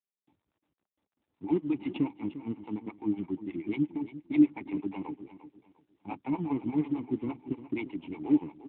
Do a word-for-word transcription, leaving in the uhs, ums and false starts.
Вот бы сейчас остаться на какой-нибудь деревеньку или хотя бы дорогу. А там, возможно, удастся встретить живого,